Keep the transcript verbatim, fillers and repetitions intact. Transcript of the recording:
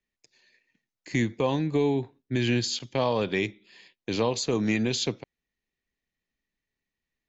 Kubongo Municipality is also a municipality.